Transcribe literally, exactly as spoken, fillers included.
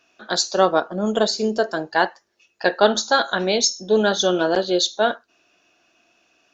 es troba en un recinte tancat que consta a més d'una zona de gespa.